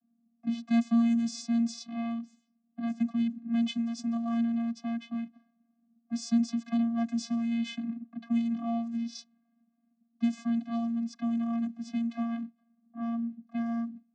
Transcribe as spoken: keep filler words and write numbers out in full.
There's definitely this sense of, I think we mentioned this in the liner notes actually, a sense of kind of reconciliation between all of these different elements going on at the same time. Um, uh,